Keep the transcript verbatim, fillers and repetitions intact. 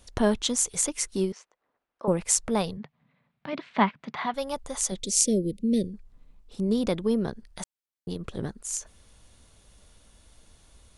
purchase is excused or explained by the fact that having a desert to sow with men, he needed women as implements.